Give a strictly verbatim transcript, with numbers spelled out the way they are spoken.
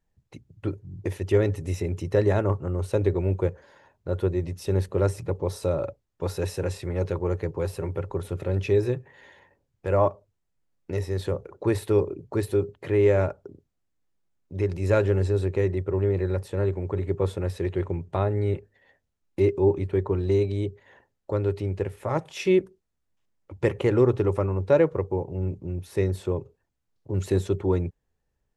ti- tu effettivamente ti senti italiano, nonostante comunque la tua dedizione scolastica possa, possa essere assimilata a quello che può essere un percorso francese, però nel senso questo, questo crea del disagio, nel senso che hai dei problemi relazionali con quelli che possono essere i tuoi compagni e o i tuoi colleghi quando ti interfacci, perché loro te lo fanno notare o proprio un, un senso, un senso tuo